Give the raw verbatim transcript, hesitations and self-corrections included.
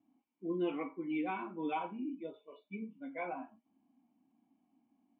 On es recollirà l'horari i els festius de cada any.